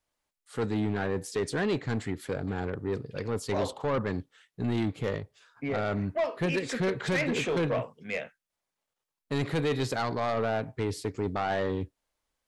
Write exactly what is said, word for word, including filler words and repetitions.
for the United States or any country for that matter, really? Like, let's say well, it was Corbyn in the U K. Yeah. Um, well, could it's it, a could, potential could, could, problem, yeah. And could they just outlaw that basically by